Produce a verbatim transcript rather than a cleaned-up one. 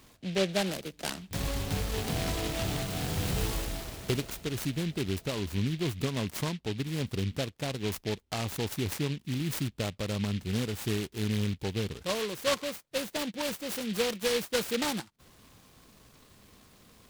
desde América. El expresidente de Estados Unidos, Donald Trump, podría enfrentar cargos por asociación ilícita para mantenerse en el poder. Todos los ojos están puestos en Georgia esta semana.